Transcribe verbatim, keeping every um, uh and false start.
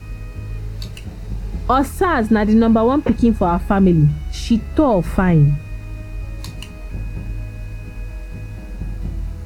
Osas na the number one pikin for her family. She tall fine.